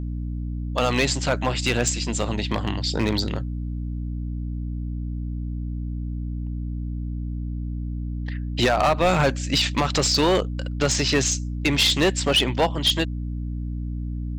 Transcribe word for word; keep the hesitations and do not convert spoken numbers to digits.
Und am nächsten Tag mache ich die restlichen Sachen, die ich machen muss, in dem Sinne. Ja, aber halt, ich mache das so, dass ich es im Schnitt, zum Beispiel im Wochenschnitt,